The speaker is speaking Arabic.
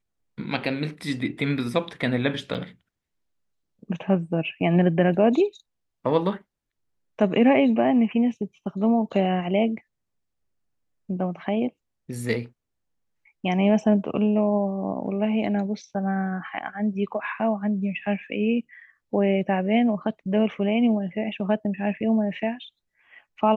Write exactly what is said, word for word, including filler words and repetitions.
ما كملتش دقيقتين بالظبط كان اللاب اشتغل. بتهزر يعني للدرجة دي؟ اه والله. طب ايه رأيك بقى ان في ناس بتستخدمه كعلاج؟ انت متخيل؟ ازاي؟ يعني مثلا تقول له والله انا بص انا ح- عندي كحة وعندي مش عارف ايه وتعبان واخدت الدواء الفلاني وما نفعش واخدت مش عارف ايه وما نفعش،